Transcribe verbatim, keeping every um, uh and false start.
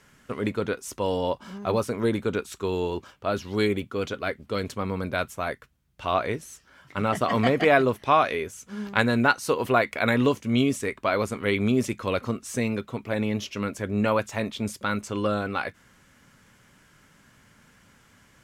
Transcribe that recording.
wasn't really good at sport. Mm. I wasn't really good at school, but I was really good at like going to my mum and dad's like parties. And I was like, oh, maybe I love parties. Mm. And then that sort of like, and I loved music, but I wasn't very musical. I couldn't sing, I couldn't play any instruments, I had no attention span to learn. Like,